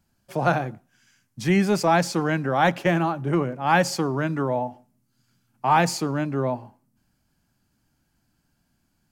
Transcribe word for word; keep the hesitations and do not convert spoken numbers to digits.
flag. Jesus, I surrender. I cannot do it. I surrender all. I surrender all.